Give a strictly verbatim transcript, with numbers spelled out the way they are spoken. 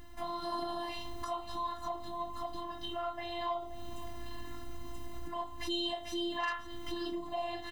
ขอโทษขอโทษขอโทษที่ว่าแมวรถพี่พี่รักพี่ดูแล